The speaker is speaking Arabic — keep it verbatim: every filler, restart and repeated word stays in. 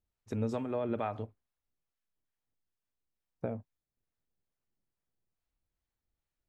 النظام اللي هو اللي بعده. تمام.